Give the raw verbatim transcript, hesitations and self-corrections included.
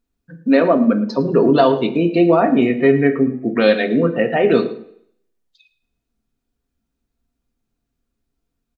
Nếu mà mình sống đủ lâu thì cái cái quá gì thêm trên cuộc cuộc đời này cũng có thể thấy được.